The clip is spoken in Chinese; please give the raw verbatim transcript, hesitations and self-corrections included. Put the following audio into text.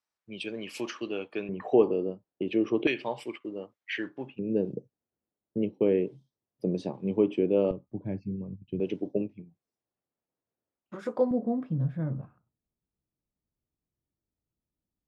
你觉得你付出的跟你获得的，也就是说对方付出的是不平等的，你会怎么想？你会觉得不开心吗？你会觉得这不公平吗？不是公不公平的事儿吧？